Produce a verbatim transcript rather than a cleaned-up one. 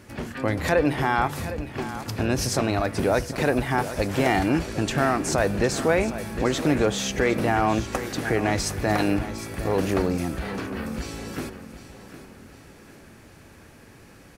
We're going to cut it in half, and this is something I like to do. I like to cut it in half again and turn it on its side this way. We're just going to go straight down to create a nice thin little julienne.